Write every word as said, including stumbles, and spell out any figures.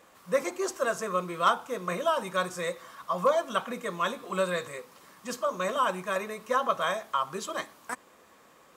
देखिए किस तरह से वन विभाग के महिला अधिकारी से अवैध लकड़ी के मालिक उलझ रहे थे, जिस पर महिला अधिकारी ने क्या बताया आप भी सुने।